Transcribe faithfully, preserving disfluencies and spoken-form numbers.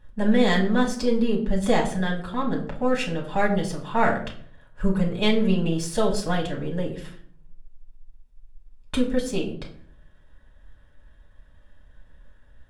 The man must indeed possess an uncommon portion of hardness of heart, who can envy me so slight a relief. To proceed.